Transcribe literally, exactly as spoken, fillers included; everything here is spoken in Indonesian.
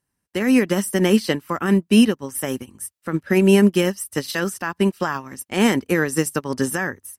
They're your destination for unbeatable savings, from premium gifts to show-stopping flowers and irresistible desserts.